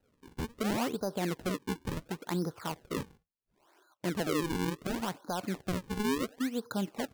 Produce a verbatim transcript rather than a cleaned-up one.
genau über seine Konten angefragt wird. Unter dem Limiter Datenstrategie ist dieses Konzept